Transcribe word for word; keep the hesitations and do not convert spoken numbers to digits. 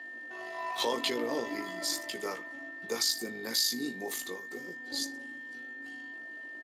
خاک راهی است که در دست نسیم افتاده است.